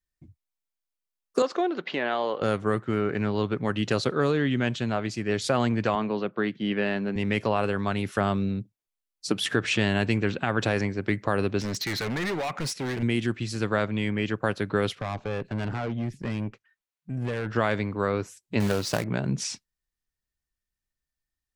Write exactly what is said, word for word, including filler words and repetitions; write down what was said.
So let's go into the P and L of Roku in a little bit more detail. So earlier you mentioned, obviously, they're selling the dongles at break even, and they make a lot of their money from subscription. I think there's advertising is a big part of the business too. So maybe walk us through the major pieces of revenue, major parts of gross profit, and then how you think they're driving growth in those segments.